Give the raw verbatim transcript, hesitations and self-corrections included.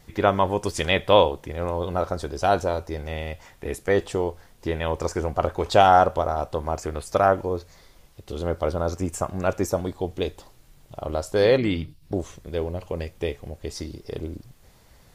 Tiran Más Fotos tiene todo, tiene una canción de salsa, tiene de despecho, tiene otras que son para recochar, para tomarse unos tragos. Entonces me parece un artista, un artista muy completo. Hablaste de él y uf, de una conecté, como que sí, él